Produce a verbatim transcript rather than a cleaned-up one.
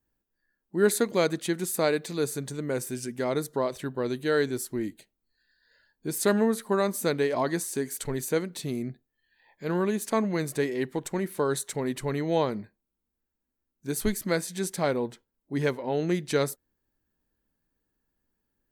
We are so glad that you have decided to listen to the message that God has brought through Brother Gary this week. This sermon was recorded on Sunday, August sixth, twenty seventeen, and released on Wednesday, April twenty-first, twenty twenty-one. This week's message is titled, We Have Only Just